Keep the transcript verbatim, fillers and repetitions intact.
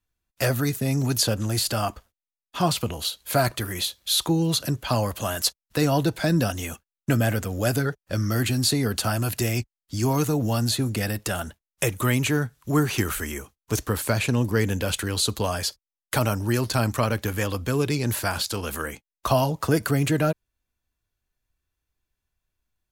everything would suddenly stop. Hospitals, factories, schools, and power plants, they all depend on you. No matter the weather, emergency, or time of day, you're the ones who get it done. At Grainger, we're here for you with professional-grade industrial supplies. Count on real-time product availability and fast delivery. Call, click Grainger dot com.